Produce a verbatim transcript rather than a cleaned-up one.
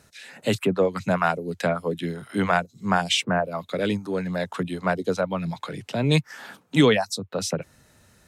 egy-két dolgot nem árult el, hogy ő, ő már más merre akar elindulni, meg hogy ő már igazából nem akar itt lenni. Jól játszotta a szerep.